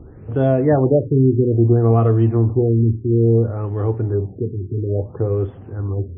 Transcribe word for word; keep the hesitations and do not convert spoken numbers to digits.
Uh, yeah, we're definitely going to be doing a lot of regional touring this year. Um, we're hoping to get into the West Coast and like